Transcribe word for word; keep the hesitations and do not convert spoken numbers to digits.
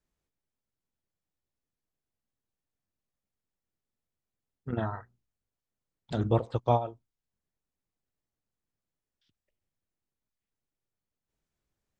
نعم. البرتقال.